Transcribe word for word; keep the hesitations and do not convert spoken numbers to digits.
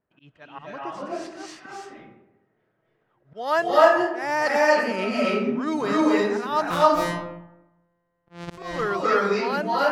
Ethan, omelet is disgusting. One, One bad egg ruined an omelet. Similarly, one